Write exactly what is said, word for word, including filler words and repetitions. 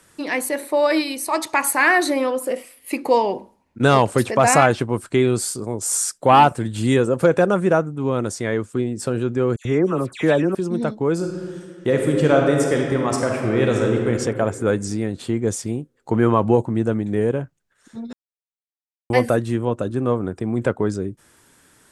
Aí você foi só de passagem ou você ficou Não, foi de hospedado? passagem, tipo, eu fiquei uns, uns quatro dias. Foi até na virada do ano, assim. Aí eu fui em São João del Rei, mano. Fiquei ali, eu não fiz muita Uhum. coisa. E aí fui em Tiradentes, que ali tem umas cachoeiras ali, conheci aquela cidadezinha antiga, assim. Comi uma boa comida mineira. Mas Vontade de voltar de novo, né? Tem muita coisa aí.